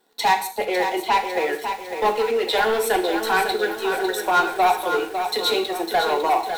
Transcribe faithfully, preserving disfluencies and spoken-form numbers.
taxpayer and taxpayers, while giving the General Assembly time to review and respond thoughtfully to changes in federal law.